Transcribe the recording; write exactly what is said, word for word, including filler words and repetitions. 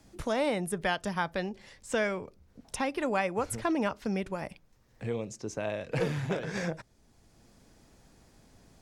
plans about to happen. So take it away. What's coming up for Midway? Who wants to say it?